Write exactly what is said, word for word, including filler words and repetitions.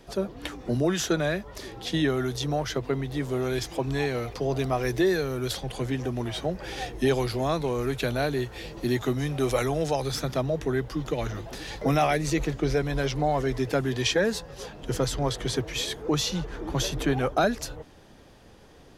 Mon Montluçonnais qui euh, le dimanche après-midi veut aller se promener euh, pour démarrer dès euh, le centre-ville de Montluçon et rejoindre euh, le canal et, et les communes de Vallon, voire de Saint-Amand pour les plus courageux. On a réalisé quelques aménagements avec des tables et des chaises de façon à ce que ça puisse aussi constituer une halte.